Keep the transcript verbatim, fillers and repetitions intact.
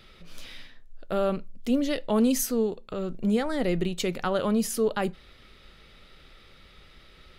Tým, že oni sú nielen rebríček, ale oni sú aj